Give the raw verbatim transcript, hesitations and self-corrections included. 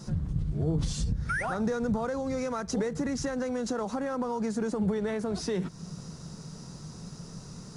오씨. 남대현은 벌의 공격에 마치 매트릭스의 한 장면처럼 화려한 방어 기술을 선보이는 혜성씨.